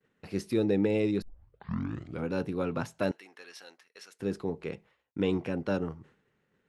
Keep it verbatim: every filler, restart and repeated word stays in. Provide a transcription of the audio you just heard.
gestión de medios, la verdad igual bastante interesante. Esas tres como que me encantaron.